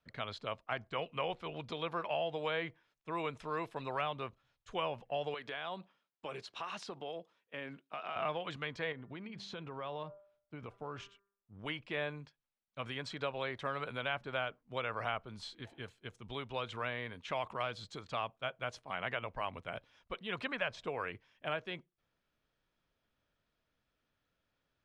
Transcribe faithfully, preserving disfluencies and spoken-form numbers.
kind of stuff. I don't know if it will deliver it all the way through and through from the round of twelve all the way down, but it's possible. And I, I've always maintained we need Cinderella through the first weekend of the N C double A tournament, and then after that, whatever happens, if if if the Blue Bloods reign and chalk rises to the top, that that's fine. I got no problem with that. But, you know, give me that story, and I think